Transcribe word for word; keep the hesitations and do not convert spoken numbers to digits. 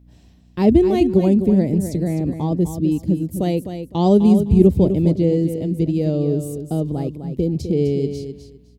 I've been like going through her Instagram all this week because it's like all of these beautiful images and videos of like vintage